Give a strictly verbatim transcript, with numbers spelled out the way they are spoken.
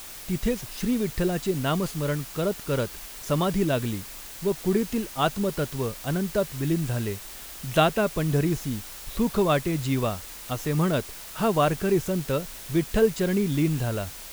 तिथेच श्रीविठ्ठलाचे नामस्मरण करत करत समाधी लागली व कुडीतील आत्मतत्व अनंतात विलीन झाले. जाता पंढरीसी सुख वाटे जीवा असे म्हणत हा वारकरी संत विठ्ठलचरणी लीन झाला.